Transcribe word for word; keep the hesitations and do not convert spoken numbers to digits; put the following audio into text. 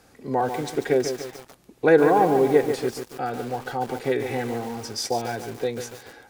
markings, because later on when we get into uh, the more complicated hammer-ons and slides and things,